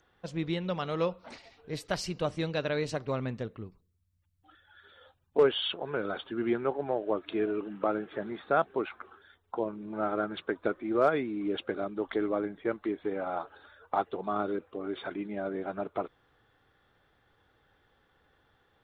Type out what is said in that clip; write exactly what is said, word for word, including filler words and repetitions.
¿Estás viviendo, Manolo, esta situación que atraviesa actualmente el club? Pues, hombre, la estoy viviendo como cualquier valencianista, pues con una gran expectativa y esperando que el Valencia empiece a, a tomar por esa línea de ganar partidos.